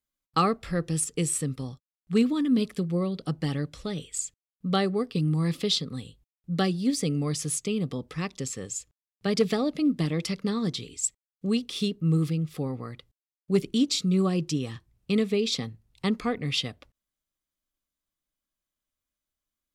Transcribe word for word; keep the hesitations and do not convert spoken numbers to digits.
Our purpose is simple. We want to make the world a better place by working more efficiently, by using more sustainable practices, by developing better technologies. We keep moving forward with each new idea, innovation, and partnership.